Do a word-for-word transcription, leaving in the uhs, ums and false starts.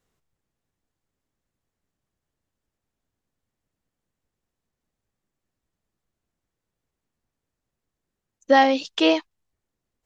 ¿Sabes qué?